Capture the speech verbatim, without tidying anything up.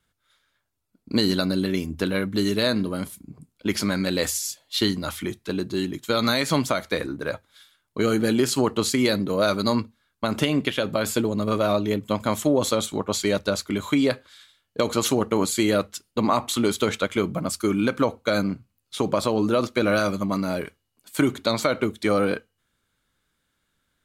Milan eller inte, eller blir det ändå en liksom M L S Kina-flytt eller dylikt? För han är som sagt äldre. Och jag har ju väldigt svårt att se ändå, även om man tänker sig att Barcelona behöver all hjälp de kan få, så är det svårt att se att det skulle ske. Det är också svårt att se att de absolut största klubbarna skulle plocka en så pass åldrad spelare, även om man är fruktansvärt duktig och